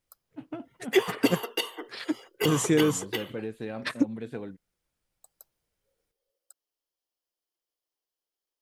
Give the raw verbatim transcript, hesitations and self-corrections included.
Entonces, si eres... O sea, pero ese hombre se volvió.